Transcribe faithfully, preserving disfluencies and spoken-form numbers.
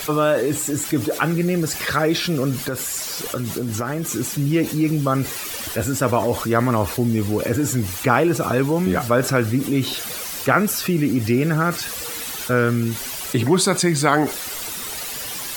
Aber es, es gibt angenehmes Kreischen und das und, und seins ist mir irgendwann, das ist aber auch Jammern auf hohem Niveau. Es ist ein geiles Album, ja. weil es halt wirklich ganz viele Ideen hat. Ähm, ich muss tatsächlich sagen,